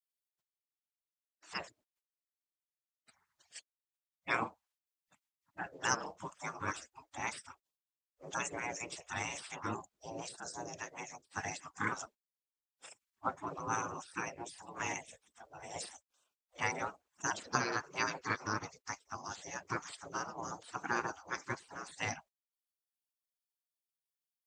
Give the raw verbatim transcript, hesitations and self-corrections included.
Não, não, porque eu acho que no texto, em dois mil e vinte e três, se não, início dos anos de dois mil e vinte e três, no caso, foi quando eu saí do ensino médio e tudo isso. E aí, eu, antes de eu entrar na área de tecnologia, eu estava estudando muito sobre a área do mercado financeiro.